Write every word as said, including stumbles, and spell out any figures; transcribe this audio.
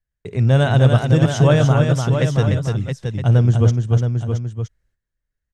ان انا انا بختلف شويه مع نفس الحته دي. انا مش بش انا مش بش